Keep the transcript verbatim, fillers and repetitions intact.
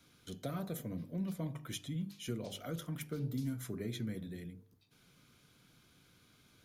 De resultaten van een onafhankelijke studie zullen als uitgangspunt dienen voor deze mededeling.